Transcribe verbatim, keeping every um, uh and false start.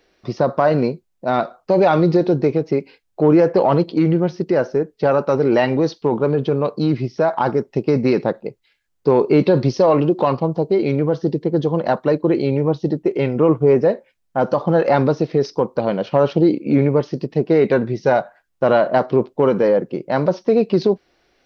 Visa পায়নি। আহ, তবে আমি যেটা দেখেছি, কোরিয়াতে অনেক ইউনিভার্সিটি আছে যারা তাদের ল্যাঙ্গুয়েজ প্রোগ্রামের জন্য ই ভিসা আগের থেকে দিয়ে থাকে। তো এইটা ভিসা অলরেডি কনফার্ম থাকে, ইউনিভার্সিটি থেকে যখন অ্যাপ্লাই করে ইউনিভার্সিটিতে এনরোল হয়ে যায়, আহ, তখন আর এম্বাসি ফেস করতে হয় না, সরাসরি ইউনিভার্সিটি থেকে এটার ভিসা তারা অ্যাপ্রুভ করে দেয় আর কি। এম্বাসি থেকে কিছু